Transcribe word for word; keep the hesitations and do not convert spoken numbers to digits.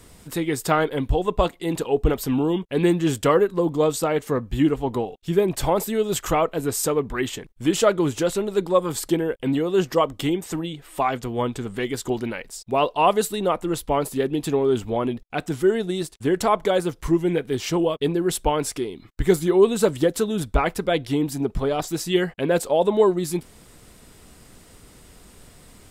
take his time and pull the puck in to open up some room, and then just dart it low glove side for a beautiful goal. He then taunts the Oilers crowd as a celebration. This shot goes just under the glove of Skinner, and the Oilers drop game three five to one to the Vegas Golden Knights. While obviously not the response the Edmonton Oilers wanted, at the very least, their top guys have proven that they show up in their response game, because the Oilers have yet to lose back-to-back games in the playoffs this year, and that's all the more reason